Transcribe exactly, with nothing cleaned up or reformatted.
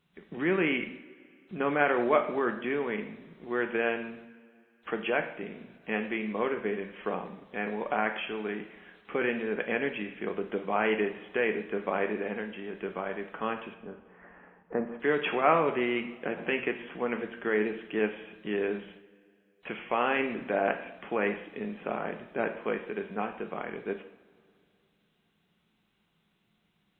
really, no matter what we're doing, we're then projecting and being motivated from, and will actually put into the energy field a divided state, a divided energy, a divided consciousness. And spirituality, I think it's one of its greatest gifts is to find that place inside, that place that is not divided, that's